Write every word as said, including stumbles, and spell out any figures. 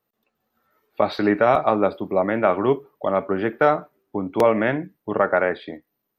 Facilitar el desdoblament del grup quan el projecte puntualment ho requereixi.